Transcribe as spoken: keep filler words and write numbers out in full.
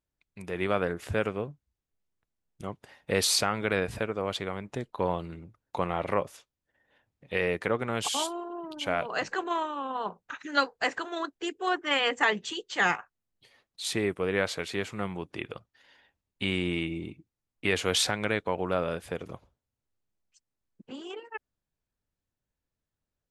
deriva del cerdo, ¿no? Es sangre de cerdo, básicamente, con, con arroz. Eh, creo que no es, o sea, Oh, es como, no, es como un tipo de salchicha. sí, podría ser, sí es un embutido. Y, y eso es sangre coagulada de cerdo. Mira,